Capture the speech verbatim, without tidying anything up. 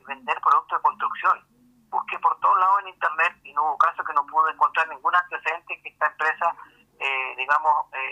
vender productos de construcción. Busqué por todos lados en internet y no hubo caso que no pude encontrar ningún antecedente que esta empresa, eh, digamos, eh,